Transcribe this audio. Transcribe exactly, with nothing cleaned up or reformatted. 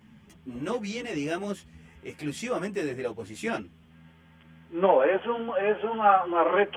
no viene, digamos, exclusivamente desde la oposición. No, es, un, es una, una red